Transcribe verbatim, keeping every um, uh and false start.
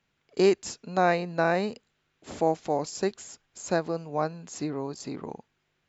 eight nine nine four four six seven one zero zero